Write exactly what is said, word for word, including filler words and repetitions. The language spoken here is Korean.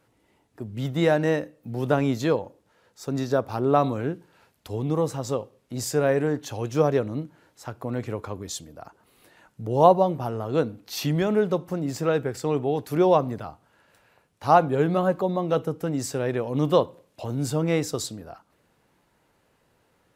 그 미디안의 무당이죠. 선지자 발람을 돈으로 사서 이스라엘을 저주하려는 사건을 기록하고 있습니다. 모압 왕 발락은 지면을 덮은 이스라엘 백성을 보고 두려워합니다. 다 멸망할 것만 같았던 이스라엘이 어느덧 번성해 있었습니다.